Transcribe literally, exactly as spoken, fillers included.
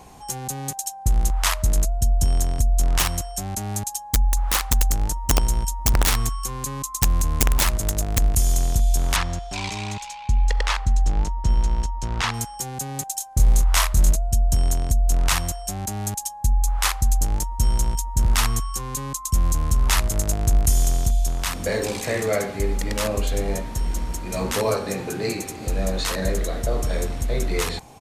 Back when K-Rock did it, you know what I'm saying? You know, boys didn't believe it, you know what I'm saying? They was like, okay, they did it.